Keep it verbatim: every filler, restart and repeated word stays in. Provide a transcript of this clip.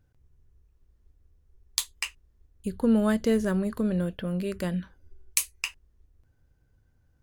ikumi watezamu ikumi notunga igana.